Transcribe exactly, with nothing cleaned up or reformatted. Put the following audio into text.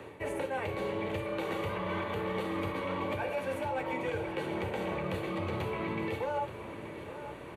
tonight. That doesn't sound like you do.